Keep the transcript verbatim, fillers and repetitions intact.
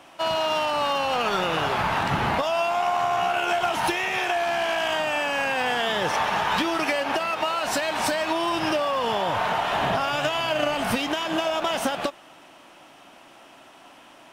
¡Gol de los Tigres! Jürgen Damas, el segundo. Agarra al final nada más a